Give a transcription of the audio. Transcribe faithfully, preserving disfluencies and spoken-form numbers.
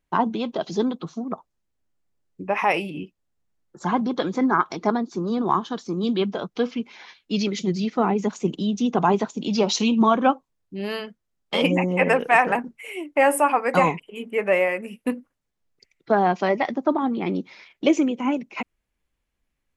ساعات بيبدا في سن الطفوله، ده حقيقي. ساعات بيبدا من سن ثمان سنين و10 سنين، بيبدا الطفل ايدي مش نظيفه، عايزه اغسل ايدي، طب عايزه اغسل ايدي عشرين مره. امم هي كده اه ف... فعلا. هي صاحبتي آه. حقيقي كده يعني. ف... فلا ده طبعا يعني لازم يتعالج.